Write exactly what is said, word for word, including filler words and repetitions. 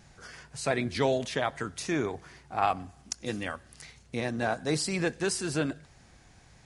citing Joel chapter two um, in there. And uh, they see that this is an